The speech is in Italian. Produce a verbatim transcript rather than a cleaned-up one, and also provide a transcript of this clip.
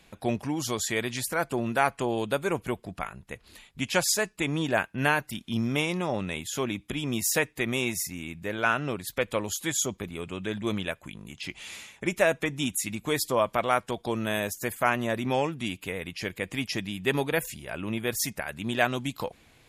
concluso si è registrato un dato davvero preoccupante. diciassettemila nati in meno nei soli primi sette mesi dell'anno rispetto allo stesso periodo del duemilaquindici. Rita Pedizzi di questo ha parlato con Stefania Rimoldi, che è ricercatrice di demografia all'Università di Milano Bicocca.